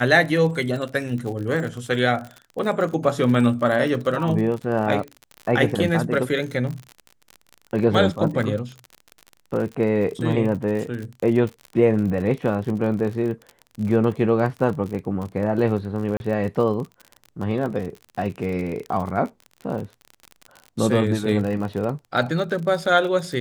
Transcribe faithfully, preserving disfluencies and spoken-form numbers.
Ojalá yo que ya no tengan que volver, eso sería una preocupación menos para ellos, pero no, Obvio, o sea, hay, hay que hay ser quienes empáticos, prefieren que no. hay que ser Malos empáticos, compañeros. porque Sí, imagínate, sí. ellos tienen derecho a simplemente decir, yo no quiero gastar porque como queda lejos esa universidad de todo, imagínate, hay que ahorrar, ¿sabes? No todos Sí, viven en la sí. misma ciudad. ¿A ti no te pasa algo así?